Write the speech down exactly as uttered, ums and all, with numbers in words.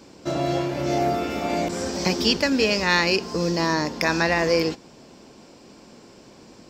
Aquí también hay una cámara del